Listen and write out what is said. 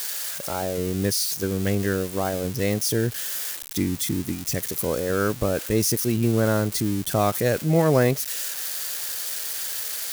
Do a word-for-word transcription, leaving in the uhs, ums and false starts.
I missed the remainder of Ryland's answer due to the technical error, but basically he went on to talk at more length